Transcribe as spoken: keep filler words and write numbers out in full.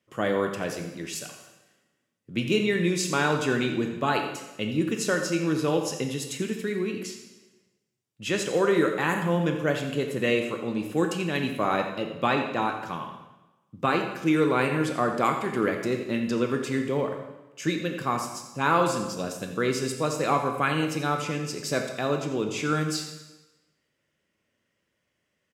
prioritizing yourself. Begin your new smile journey with Byte, and you could start seeing results in just two to three weeks. Just order your at-home impression kit today for only fourteen ninety-five at byte dot com. Byte clear aligners are doctor-directed and delivered to your door. Treatment costs thousands less than braces, plus they offer financing options, accept eligible insurance.